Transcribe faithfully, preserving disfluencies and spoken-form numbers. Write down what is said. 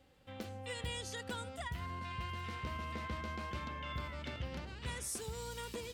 finisce con te. Nessuno ti